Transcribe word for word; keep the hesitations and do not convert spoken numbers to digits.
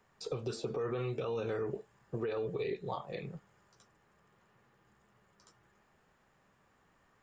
of the Suburban Belair railway line.